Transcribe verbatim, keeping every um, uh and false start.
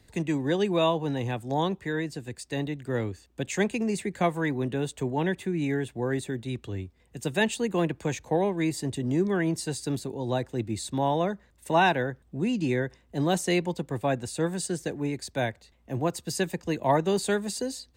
can do really well when they have long periods of extended growth, but shrinking these recovery windows to one or two years worries her deeply. It's eventually going to push coral reefs into new marine systems that will likely be smaller, flatter, weedier, and less able to provide the services that we expect. And what specifically are those services?